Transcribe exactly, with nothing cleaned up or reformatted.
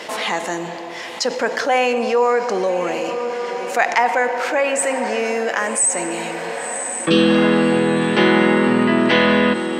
of heaven to proclaim your glory, forever praising you and singing.